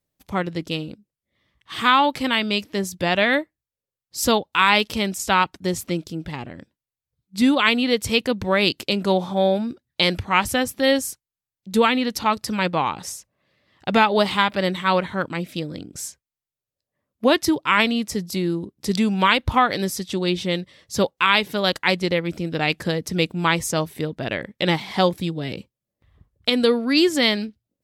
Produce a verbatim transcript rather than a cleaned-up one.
part of the game. How can I make this better so I can stop this thinking pattern? Do I need to take a break and go home and process this? Do I need to talk to my boss about what happened and how it hurt my feelings? What do I need to do to do my part in the situation so I feel like I did everything that I could to make myself feel better in a healthy way? And the reason